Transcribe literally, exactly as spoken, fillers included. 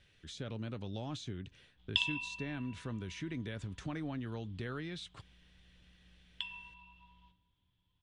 settlement of a lawsuit. The suit stemmed from the shooting death of twenty-one-year-old Darius